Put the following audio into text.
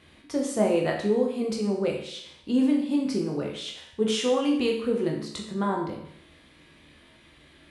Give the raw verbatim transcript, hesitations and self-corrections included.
To say that you're hinting a wish, even hinting a wish, would surely be equivalent to commanding.